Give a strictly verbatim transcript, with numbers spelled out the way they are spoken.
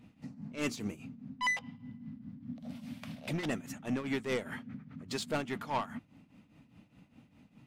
Answer me. Come in, Emmett. I know you're there. I just found your car.